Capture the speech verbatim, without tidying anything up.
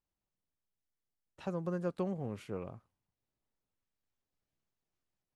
它总不能叫东红柿了。